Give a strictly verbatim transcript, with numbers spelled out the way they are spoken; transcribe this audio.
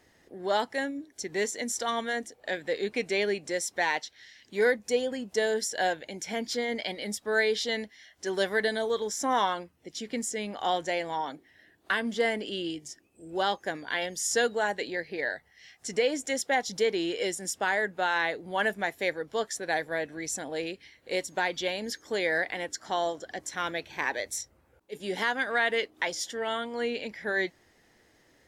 Welcome to this installment of the Uka Daily Dispatch, your daily dose of intention and inspiration delivered in a little song that you can sing all day long. I'm Jen Eads. Welcome. I am so glad that you're here. Today's dispatch ditty is inspired by one of my favorite books that I've read recently. It's by James Clear, and it's called Atomic Habits. If you haven't read it, I strongly encourage